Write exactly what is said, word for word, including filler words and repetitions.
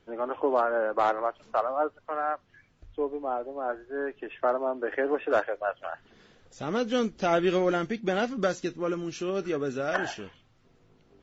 شنوندگان خوب برنامه‌تون سلام عرض می‌کنم. صبح مردم عزیز کشور من بخیر باشه. در خدمتتون هستم. صمد جان، تعویق المپیک به نفع بسکتبالمون شد یا به ضرر شد؟